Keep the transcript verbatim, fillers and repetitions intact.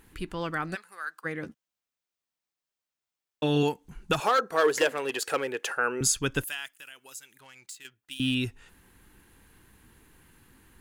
people around them who are greater. Oh, the hard part was definitely just coming to terms with the fact that I wasn't going to be